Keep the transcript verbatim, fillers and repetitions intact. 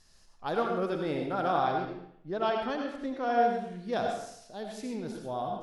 I don't know the name, not I, yet I kind of think I've, yes, I've seen the swab.